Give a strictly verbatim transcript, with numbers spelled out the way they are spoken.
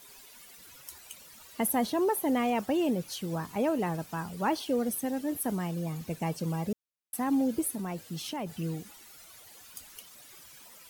Hasashen masana ya bayyana cewa a yau Laraba washewar sararin samaniya da gajimare samu bisa maki sha biyu.